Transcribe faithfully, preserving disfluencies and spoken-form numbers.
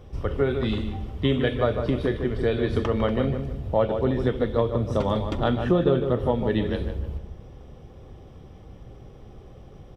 particularly the team led by the Chief Secretary Mister L V Subramaniam or the Police Lieutenant Gautam Sawang, I'm sure they will perform very well.